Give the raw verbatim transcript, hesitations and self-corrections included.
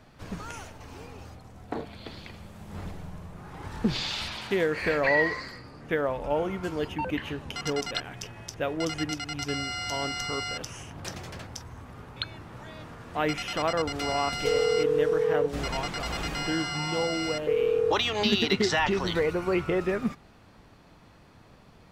Here, Farrell, I'll, Farrell, I'll even let you get your kill back. That wasn't even on purpose. I shot a rocket, it never had lock on. There's no way. What do you need exactly? Just randomly hit him.